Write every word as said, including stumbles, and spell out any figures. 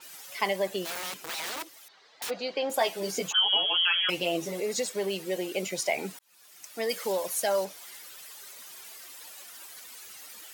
kind of like a unique way. I would do things like lucid dreaming games, and it was just really, really interesting. Really cool. So